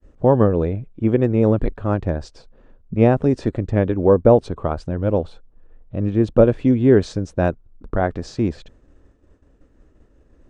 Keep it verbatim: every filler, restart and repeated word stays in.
Formerly, even in the Olympic contests, the athletes who contended wore belts across their middles, and it is but a few years since that practice ceased.